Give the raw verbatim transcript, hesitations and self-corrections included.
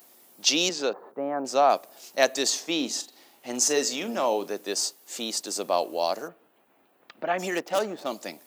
Jesus stands up at this feast and says, you know that this feast is about water, but I'm here to tell you something.